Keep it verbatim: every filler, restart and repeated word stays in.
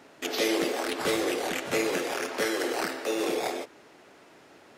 Alien, alien, alien, alien, alien.